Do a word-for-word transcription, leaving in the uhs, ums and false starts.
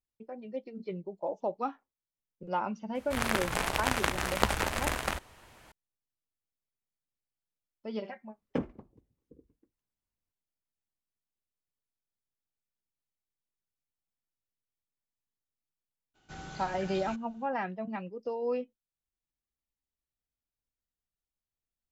có những cái chương trình của cổ phục á, là ông sẽ thấy có những người họ tán dụng làm để họ học hết. Bây giờ các bạn tại vì ông không có làm trong ngành của tôi.